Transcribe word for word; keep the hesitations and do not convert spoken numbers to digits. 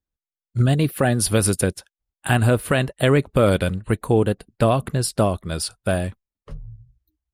Many friends visited, and her friend Eric Burdon recorded "Darkness, Darkness" there.